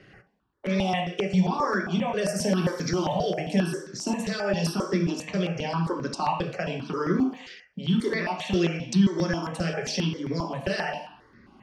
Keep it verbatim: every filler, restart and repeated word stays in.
And if you are, you don't necessarily have to drill a hole, because since how it is something that's coming down from the top and cutting through, you can actually do whatever type of shape you want with that.